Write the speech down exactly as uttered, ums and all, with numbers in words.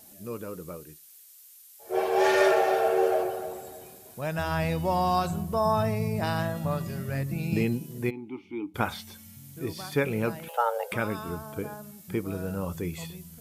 No doubt about it. When I was a boy, I was ready. The, the industrial past has certainly helped the character of people of the North East.